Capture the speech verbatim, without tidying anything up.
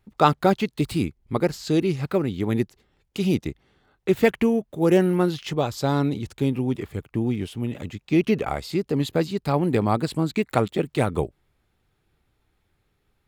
کانٛہہ کانٛہہ چھِ تِتھۍ مگر سٲری ہٮ۪کو نہٕ یہِ ؤنِتھ کِہیٖنۍ تہِ اِفٮ۪کٹِو کورٮ۪ن منٛز چھُ باسان یِتھ کٔنۍ روٗدۍ اِفٮ۪کٹِو یُس وۄنۍ اٮ۪جوکیٹِڈ آسہِ تٔمِس پزِ یہِ تھاوُن دٮ۪ماغس منٛز کہِ کلچر کیٛاہ گوٚو